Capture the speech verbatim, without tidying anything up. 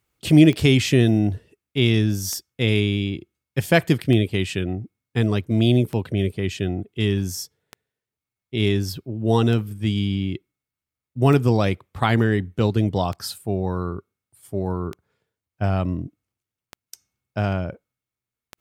communication is a effective communication and like meaningful communication is is one of the one of the like primary building blocks for for um uh